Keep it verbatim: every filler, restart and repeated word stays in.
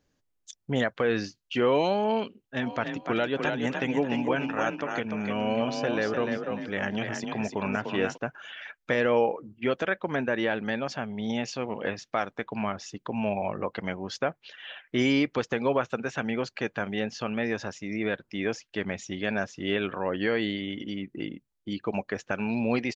Mira, pues yo en En particular, yo particular, yo también tengo también un tengo buen un buen rato que rato que no no celebro mi celebro mi cumpleaños así cumpleaños como así con como una con una... fiesta, pero yo te recomendaría, al menos a mí eso es parte como así como lo que me gusta. Y pues tengo bastantes amigos que también son medios así divertidos y que me siguen así el rollo y, y, y, y como que están muy